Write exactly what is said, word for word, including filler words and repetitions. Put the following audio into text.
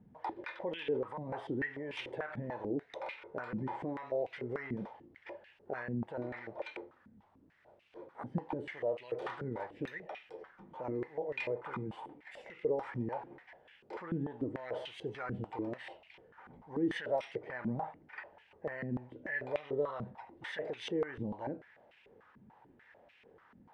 put in the device and then use the tap handle, that would be far more convenient. And um, I think that's what I'd like to do actually. So what we might do is strip it off here, put it in the device that's adjacent to us, reset up the camera, and, and run another second series on that.